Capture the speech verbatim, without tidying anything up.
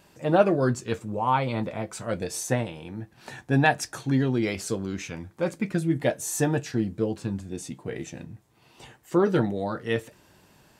In other words, if y and x are the same, then that's clearly a solution. That's because we've got symmetry built into this equation. Furthermore, if